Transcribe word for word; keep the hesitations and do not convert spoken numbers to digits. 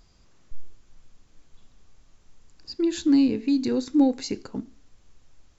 смешные видео с мопсиком